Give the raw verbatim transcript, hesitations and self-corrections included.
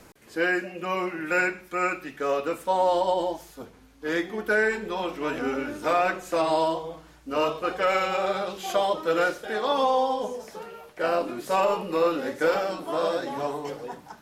C'est nous les petits cas de France, écoutez nos joyeux accents. Notre cœur chante l'espérance, car nous sommes les cœurs vaillants.